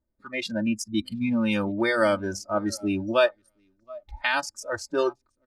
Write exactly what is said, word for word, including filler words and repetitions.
information that needs to be communally aware of is obviously what tasks are still